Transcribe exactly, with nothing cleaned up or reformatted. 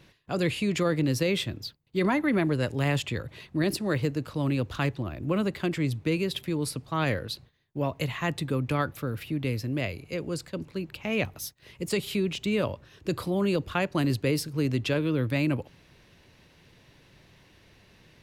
other huge organizations. You might remember that last year, ransomware hit the Colonial Pipeline, one of the country's biggest fuel suppliers. Well, it had to go dark for a few days in May. It was complete chaos. It's a huge deal. The Colonial Pipeline is basically the jugular vein of